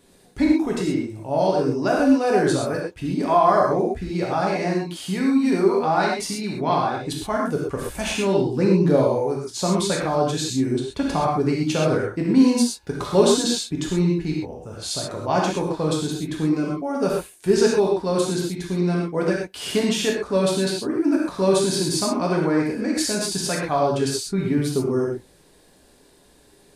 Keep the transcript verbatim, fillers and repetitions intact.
Pinquity, all eleven letters of it, P R O P I N Q U I T Y, is part of the professional lingo that some psychologists use to talk with each other. It means the closeness between people, the psychological closeness between them, or the physical closeness between them, or the kinship closeness, or even the closeness in some other way that makes sense to psychologists who use the word